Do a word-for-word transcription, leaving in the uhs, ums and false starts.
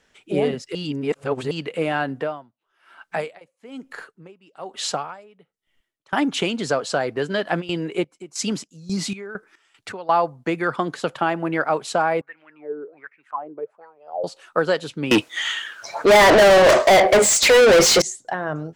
is and um, I, I think maybe outside, time changes outside, doesn't it? I mean, it, it seems easier to allow bigger hunks of time when you're outside than when you're you're confined by four walls, or is that just me? Yeah, no, it's true. It's just um,